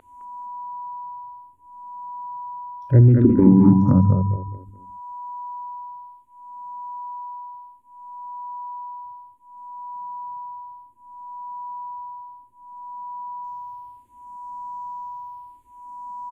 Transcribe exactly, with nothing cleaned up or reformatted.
É muito bom, cara.